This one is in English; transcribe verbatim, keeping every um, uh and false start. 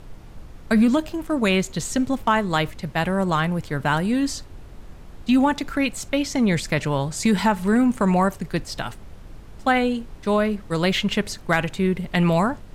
Are you looking for ways to simplify life to better align with your values? Do you want to create space in your schedule so you have room for more of the good stuff? Play, joy, relationships, gratitude, and more?